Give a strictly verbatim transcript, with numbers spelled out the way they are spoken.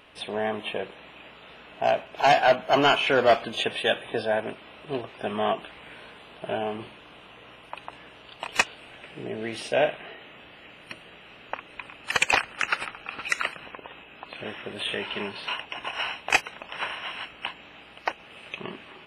It's a RAM chip. Uh, I, I, I'm not sure about the chips yet because I haven't looked them up. Um, let me reset. Sorry for the shakiness.